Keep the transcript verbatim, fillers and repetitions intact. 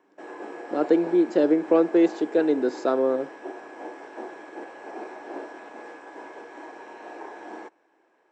Nothing beats having prawn paste chicken in the summer.